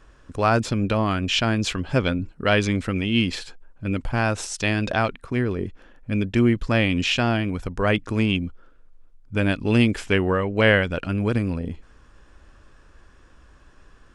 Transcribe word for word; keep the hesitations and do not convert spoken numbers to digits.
Gladsome dawn shines from heaven, rising from the east, and the paths stand out clearly, and the dewy plains shine with a bright gleam. Then at length they were aware that unwittingly